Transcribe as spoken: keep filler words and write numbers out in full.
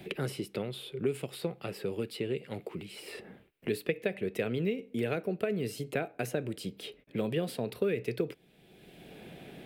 avec insistance, le forçant à se retirer en coulisses. Le spectacle terminé, il raccompagne Zita à sa boutique. L'ambiance entre eux était au point.